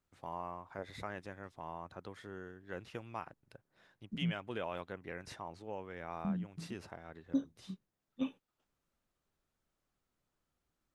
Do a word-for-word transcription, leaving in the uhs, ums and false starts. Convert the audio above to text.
房还是商业健身房，它都是人挺满的，你避免不了要跟别人抢座位啊、用器材啊这些问题。